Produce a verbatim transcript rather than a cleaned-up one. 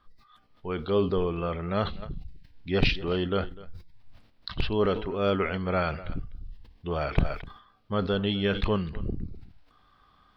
وقال دولارنا يشد ويله سورة آل عمران دوار مدنية